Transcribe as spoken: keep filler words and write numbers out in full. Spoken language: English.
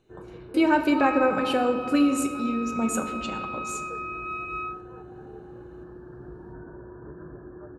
If you have feedback about my show, please use my social channels.